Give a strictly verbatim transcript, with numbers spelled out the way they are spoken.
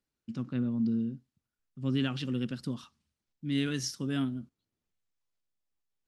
le temps quand même avant de avant d'élargir le répertoire. Mais ouais, c'est trop bien.